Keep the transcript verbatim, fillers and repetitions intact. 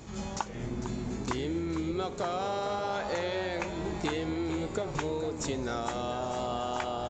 Tim maka eng tim ka hu china